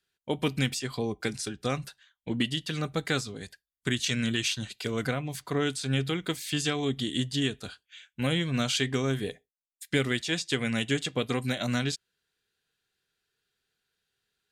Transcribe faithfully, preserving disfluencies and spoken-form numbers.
Опытный психолог-консультант убедительно показывает, причины лишних килограммов кроются не только в физиологии и диетах, но и в нашей голове. В первой части вы найдете подробный анализ